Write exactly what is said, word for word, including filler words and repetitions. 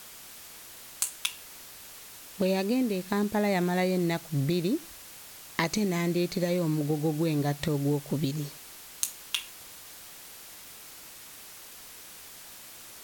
Bwe yagenda e Kampala yamalayo ennaku bbiri ate n'andeeterayo omugogo gw'engatta ogwokubiri.